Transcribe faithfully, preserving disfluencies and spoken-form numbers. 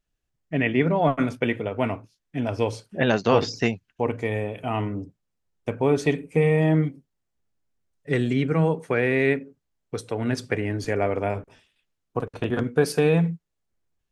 ¿En el libro o en las películas? Bueno, en las dos. En las dos, Por- sí. Porque am, te puedo decir que el libro fue pues toda una experiencia, la verdad. Porque yo empecé.